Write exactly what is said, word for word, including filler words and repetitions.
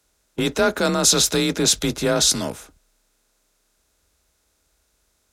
Итак, она состоит из пяти основ.